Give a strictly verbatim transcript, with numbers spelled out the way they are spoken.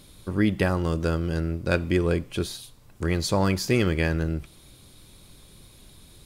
re-download them, and that'd be like just reinstalling Steam again, and